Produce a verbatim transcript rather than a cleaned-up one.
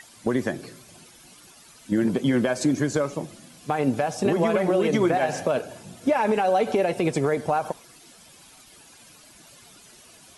What do you think? You you investing in Truth Social? By investing in it, well, I don't really invest, invest, but yeah, I mean, I like it. I think it's a great platform.